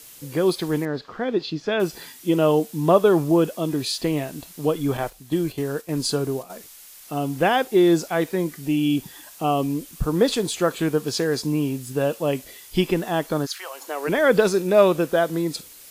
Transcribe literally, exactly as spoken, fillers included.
goes to Rhaenyra's credit, she says, you know, Mother would understand what you have to do here, and so do I. Um, that is, I think, the um, permission structure that Viserys needs, that, like, he can act on his feelings. Now, Rhaenyra doesn't know that that means